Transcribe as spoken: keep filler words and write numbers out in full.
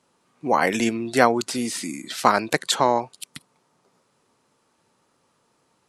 懷念幼稚時犯的錯